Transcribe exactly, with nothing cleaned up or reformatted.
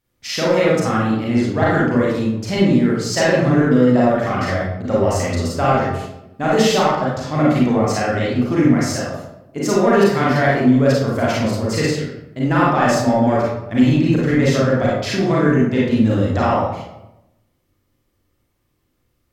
Shohei Ohtani and his record-breaking ten-year, seven hundred million dollars contract with the Los Angeles Dodgers. Now, this shocked a ton of people on Saturday, including myself. It's the largest contract in U S professional sports history, and not by a small margin. I mean, he beat the previous record by two hundred fifty million dollars.